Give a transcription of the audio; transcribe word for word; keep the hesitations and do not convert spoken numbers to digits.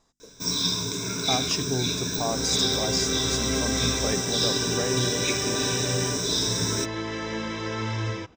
Archibald departs to buy slips and contemplate what up the radio should be.